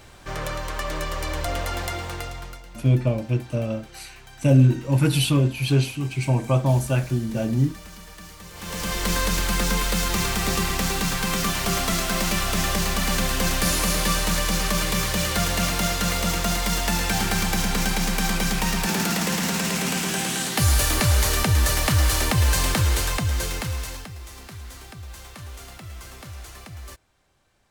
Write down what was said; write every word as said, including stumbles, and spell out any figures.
Car en fait, t'as- t'as le- en fait, tu, cha- tu, cherches- tu changes pas ton cercle d'amis.